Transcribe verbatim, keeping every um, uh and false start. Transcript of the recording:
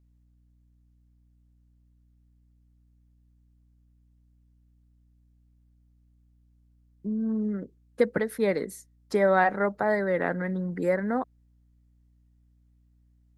Mm, ¿qué prefieres? ¿Llevar ropa de verano en invierno